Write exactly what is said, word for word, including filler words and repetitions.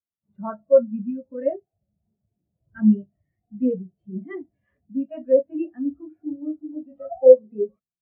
ঝটপট ভিডিও করে আমি দিয়ে দিচ্ছি। হ্যাঁ, দুইটা ড্রেসেরই আমি খুব সুন্দর সুন্দর দুটো কোট দিয়েছি।